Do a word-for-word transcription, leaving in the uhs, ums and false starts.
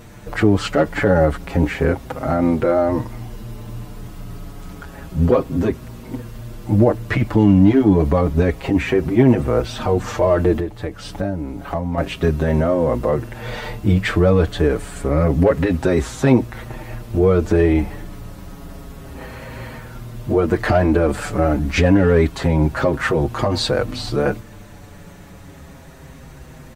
Actual structure of kinship and um, what the what people knew about their kinship universe. How far did it extend? How much did they know about each relative? Uh, what did they think were the were the kind of uh, generating cultural concepts that